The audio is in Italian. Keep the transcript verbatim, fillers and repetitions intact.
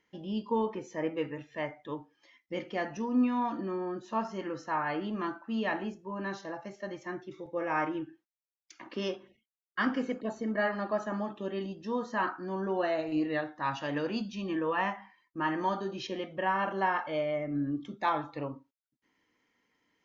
ti dico che sarebbe perfetto, perché a giugno non so se lo sai, ma qui a Lisbona c'è la festa dei Santi Popolari, che anche se può sembrare una cosa molto religiosa, non lo è in realtà, cioè l'origine lo è, ma il modo di celebrarla è mm, tutt'altro.